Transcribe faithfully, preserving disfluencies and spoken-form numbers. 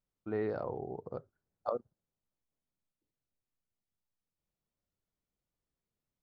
ليه او او